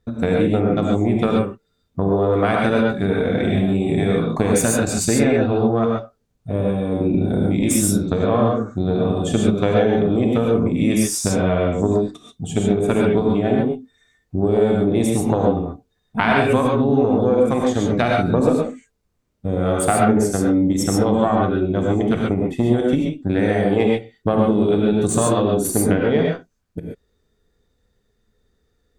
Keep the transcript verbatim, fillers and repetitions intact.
تقريبا الافوميتر هو معاه ثلاث يعني قياسات اساسيه، اللي هو بيقيس التيار، شده التيار يعني الاميتر، بيقيس فولت شده فرق الجهد يعني، وبنقيس مقاومه. عارف برضه موضوع الفانكشن بتاعت البازر، ساعات بيسموها بعض الافوميتر كونتينيوتي، اللي هي يعني ايه برضه الاتصال او الاستمراريه.